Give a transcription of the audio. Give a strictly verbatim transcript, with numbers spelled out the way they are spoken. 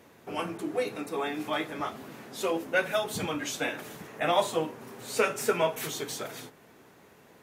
I want him to wait until I invite him out. So that helps him understand and also sets him up for success.